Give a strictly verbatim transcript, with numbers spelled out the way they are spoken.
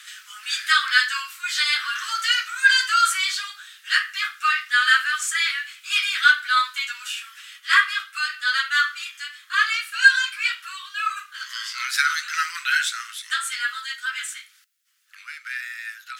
Au mi-temps, la do fougère, au debout, la do zéjon. Le père Paul dans la versaire, il ira planter d'eau chou. La mère Paul dans la marmite, allez fera cuire pour nous. C'est la vendeuse, ça aussi. Non, c'est la vendeuse traversée. Oui, mais...